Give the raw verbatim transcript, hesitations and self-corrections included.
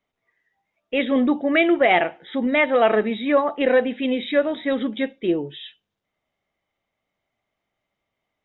És un document obert, sotmès a la revisió i redefinició dels seus objectius.